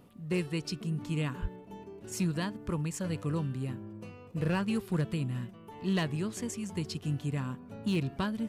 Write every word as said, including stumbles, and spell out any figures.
Desde Chiquinquirá, ciudad promesa de Colombia, Radio Furatena, la diócesis de Chiquinquirá y el Padre